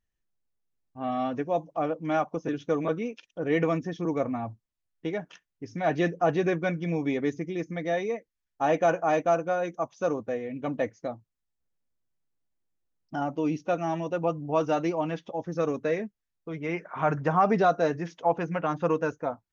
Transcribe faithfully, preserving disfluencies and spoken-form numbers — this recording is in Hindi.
हाँ देखो, अब अगर मैं आपको सजेस्ट करूंगा कि रेड वन से शुरू करना आप। ठीक है। इसमें अजय अजय देवगन की मूवी है बेसिकली। इसमें क्या है, ये आयकार आयकार का एक अफसर होता है, इनकम टैक्स का। हाँ, तो इसका काम होता है, बहुत बहुत ज्यादा ही ऑनेस्ट ऑफिसर होता है ये। तो ये हर जहां भी जाता है, जिस ऑफिस में ट्रांसफर होता है इसका,